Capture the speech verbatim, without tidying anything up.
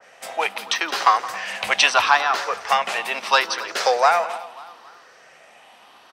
Quick two pump, which is a high output pump. It inflates when you pull out.